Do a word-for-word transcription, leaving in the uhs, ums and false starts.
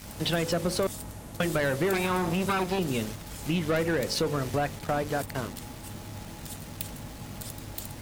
In tonight's episode, joined by our very own Levi Damian, lead writer at silver and black pride dot com.